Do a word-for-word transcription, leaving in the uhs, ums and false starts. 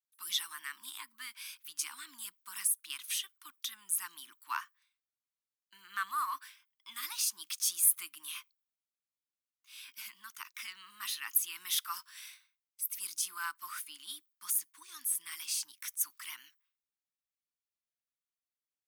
Spojrzała na mnie, jakby widziała mnie po raz pierwszy, po czym zamilkła. Mamo, naleśnik ci stygnie. No tak, masz rację, myszko, stwierdziła po chwili, posypując naleśnik cukrem.